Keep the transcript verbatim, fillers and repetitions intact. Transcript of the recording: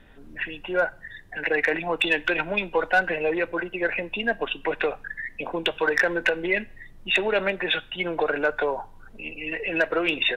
En definitiva, el radicalismo tiene actores muy importantes en la vida política argentina, por supuesto en Juntos por el Cambio también, y seguramente eso tiene un correlato en la provincia.